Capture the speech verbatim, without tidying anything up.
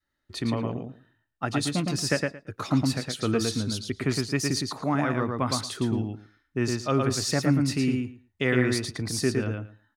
T-Mobile. I just, I just want to set the context for listeners because this is quite a robust tool. There's over seventy areas to consider